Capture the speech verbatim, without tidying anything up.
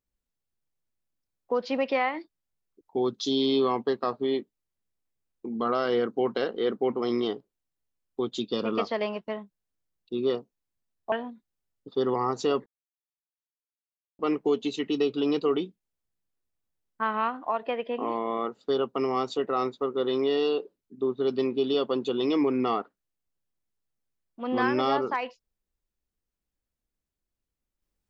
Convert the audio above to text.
कोची में क्या है? कोची वहाँ पे काफी बड़ा एयरपोर्ट है, एयरपोर्ट वहीं है। कोची ठीक है, केरला। चलेंगे फिर। ठीक है। और फिर वहां से अपन कोची सिटी देख लेंगे थोड़ी। हाँ हाँ, और क्या दिखेंगे? और फिर अपन वहां से ट्रांसफर करेंगे। दूसरे दिन के लिए अपन चलेंगे मुन्नार। मुन्नार में जहाँ मुन्नार। साइट